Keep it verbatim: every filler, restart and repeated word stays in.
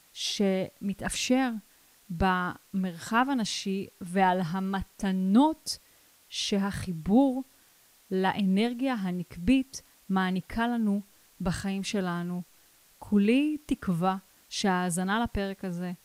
שמתאפשר במרחב הנשי ועל המתנות שהחיבור לאנרגיה הנקבית מעניקה לנו בחיים שלנו. כולי תקווה שההאזנה לפרק הזה